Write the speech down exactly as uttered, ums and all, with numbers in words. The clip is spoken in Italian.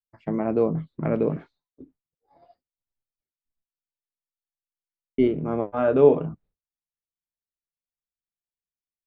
Cioè Maradona, Maradona. Sì, ma Maradona.